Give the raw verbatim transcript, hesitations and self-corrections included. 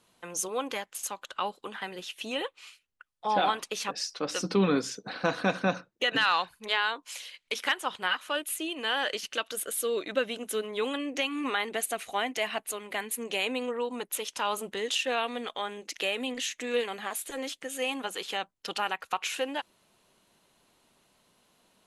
Mein Sohn, der zockt auch unheimlich viel. Und Tja, ich habe, ist was zu tun ist. genau, ja. Ich kann es auch nachvollziehen, ne? Ich glaube, das ist so überwiegend so ein Jungen-Ding. Mein bester Freund, der hat so einen ganzen Gaming-Room mit zigtausend Bildschirmen und Gaming-Stühlen und hast du nicht gesehen, was ich ja totaler Quatsch finde.